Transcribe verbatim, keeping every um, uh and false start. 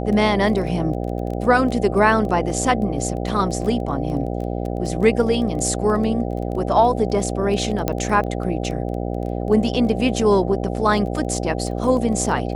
The man under him, thrown to the ground by the suddenness of Tom's leap on him, was wriggling and squirming with all the desperation of a trapped creature, when the individual with the flying footsteps hove in sight.